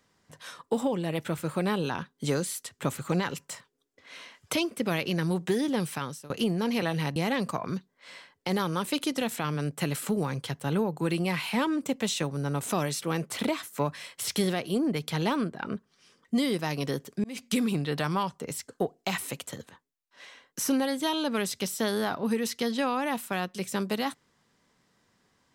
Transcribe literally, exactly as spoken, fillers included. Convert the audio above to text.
och hålla det professionella just professionellt. Tänk dig bara innan mobilen fanns och innan hela den här eran kom. En annan fick ju dra fram en telefonkatalog och ringa hem till personen och föreslå en träff och skriva in det i kalendern. Nu är vägen dit mycket mindre dramatisk och effektiv. Så när det gäller vad du ska säga och hur du ska göra för att liksom berätta